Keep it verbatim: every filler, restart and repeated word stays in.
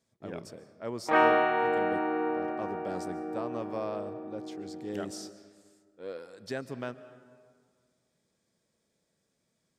I yeah. would say. I was thinking about other bands like Danava, Lecherous Gaze, yeah. uh, Gentlemen.